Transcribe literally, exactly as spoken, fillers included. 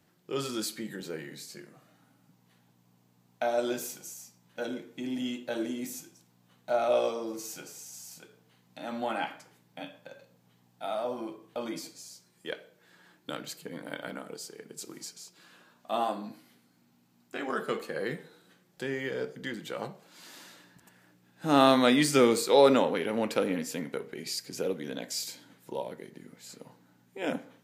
Those are the speakers I use too. Alice's, Alice's, Alice's, M one active, Al Alice's. Yeah, no, I'm just kidding. I, I know how to say it. It's Alice's. Um, they work okay. They uh, they do the job. Um, I use those. Oh no, wait, I won't tell you anything about bass because that'll be the next vlog I do. So yeah.